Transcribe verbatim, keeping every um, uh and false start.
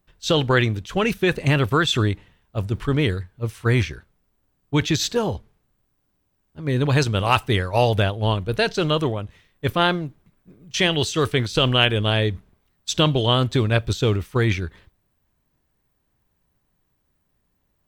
celebrating the twenty-fifth anniversary of the premiere of Frasier, which is still, I mean, it hasn't been off the air all that long, but that's another one. If I'm channel surfing some night and I stumble onto an episode of Frasier,